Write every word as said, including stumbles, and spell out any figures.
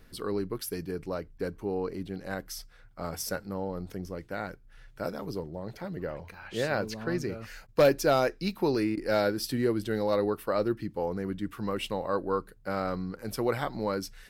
Those early books they did, like Deadpool, Agent X, uh, Sentinel, and things like that. That that was a long time ago. Oh my gosh, yeah, so it's crazy. Ago. But uh, equally, uh, the studio was doing a lot of work for other people, and they would do promotional artwork. Um, and so what happened was